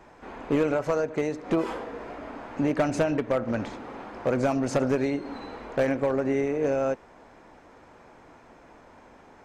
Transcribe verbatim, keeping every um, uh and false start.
you will refer the case to the concerned department. For example, surgery, gynecology, uh,